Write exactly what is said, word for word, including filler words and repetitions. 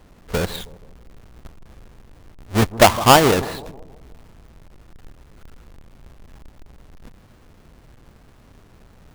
first, with the highest